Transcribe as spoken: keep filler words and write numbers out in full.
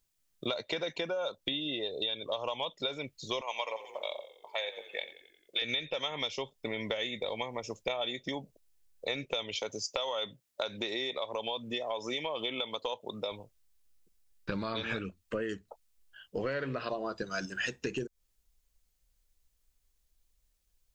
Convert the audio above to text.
لا كده كده في، يعني الاهرامات لازم تزورها مره في حياتك يعني. لان انت مهما شفت من بعيد او مهما شفتها على اليوتيوب، انت مش هتستوعب قد ايه الاهرامات دي عظيمه غير لما تقف قدامها. تمام، لان حلو. طيب، وغير الاهرامات يا معلم، حته كده